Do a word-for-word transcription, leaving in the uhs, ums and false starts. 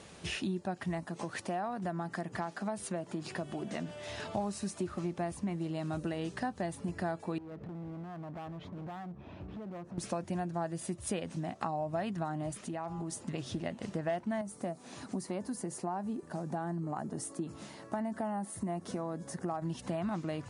ipak nekako hteo da makar kakva svetiljka bude. Ovo su stihovi pesme Williama Blakea, pesnika koji je preminuo na današnji dan hiljadu osamsto dvadeset sedme. a ovaj dvanaesti avgust dve hiljade devetnaeste. u svetu se slavi kao Dan mladosti. Pa neka nas neke od glavnih tema Blakeove